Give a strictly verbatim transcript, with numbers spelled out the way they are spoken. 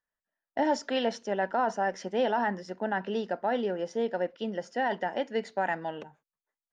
Ühest küljest ei ole kaasaegseid e-lahendusi kunagi liiga palju ja seega võib kindlasti öelda, et võiks parem olla.